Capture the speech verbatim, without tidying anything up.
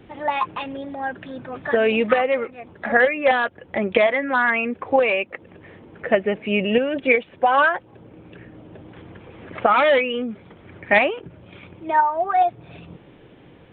let any more people come. So you better hurry up and get in line quick, because if you lose your spot, sorry, right? No, if